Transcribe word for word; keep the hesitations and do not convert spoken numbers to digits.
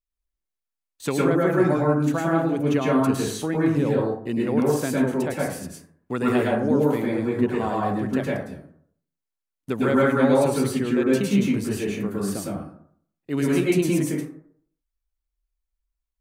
So, so Reverend Hardin traveled with John to Spring Hill in north central Texas, where they had war family who could hide and protect him. The Reverend also secured a teaching position for his son. It was eighteen sixty.